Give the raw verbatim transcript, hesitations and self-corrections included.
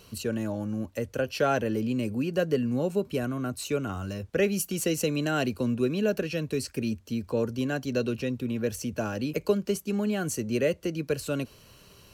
Convenzione ONU e tracciare le linee guida del nuovo piano nazionale. Previsti sei seminari con duemilatrecento iscritti, coordinati da docenti universitari e con testimonianze dirette di persone